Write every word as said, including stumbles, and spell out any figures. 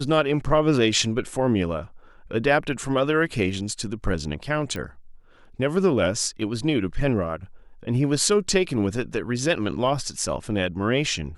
is not improvisation but formula, adapted from other occasions to the present encounter. Nevertheless, it was new to Penrod, and he was so taken with it that resentment lost itself in admiration.